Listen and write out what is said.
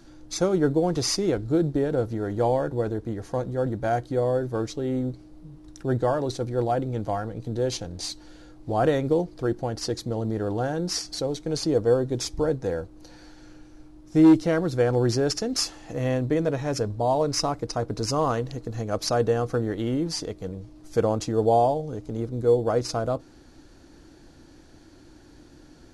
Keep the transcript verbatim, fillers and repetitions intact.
So you're going to see a good bit of your yard, whether it be your front yard, your backyard, virtually regardless of your lighting environment and conditions. Wide angle, three point six millimeter lens, so it's going to see a very good spread there. The camera is vandal resistant, and being that it has a ball and socket type of design, it can hang upside down from your eaves, it can fit onto your wall, it can even go right side up.